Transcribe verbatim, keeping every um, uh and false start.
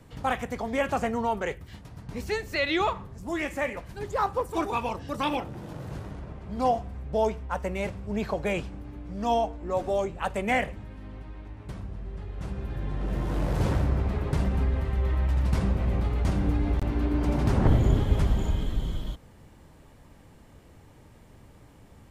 para que te conviertas en un hombre. ¿Es en serio? Es muy en serio. No, ya, por favor. Por favor, por favor. No voy a tener un hijo gay. No lo voy a tener.